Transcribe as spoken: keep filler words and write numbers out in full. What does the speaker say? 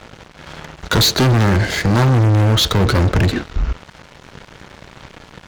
Костыльная финал юниорского гран-при.